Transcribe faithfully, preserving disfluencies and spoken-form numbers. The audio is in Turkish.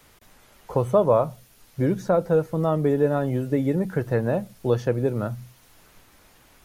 Kosova, Brüksel tarafından belirlenen yüzde yirmi kriterine ulaşabilir mi?